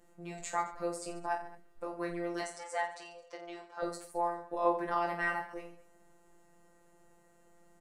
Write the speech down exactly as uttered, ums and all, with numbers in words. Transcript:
New truck posting button. But when your list is empty, the new post form will open automatically.